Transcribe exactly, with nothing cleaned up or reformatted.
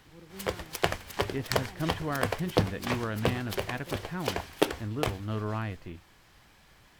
It has come to our attention that you are a man of adequate talent and little notoriety.